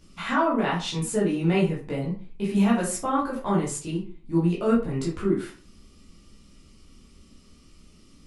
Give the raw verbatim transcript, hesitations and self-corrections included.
How rash and silly you may have been, if you have a spark of honesty, you'll be open to proof.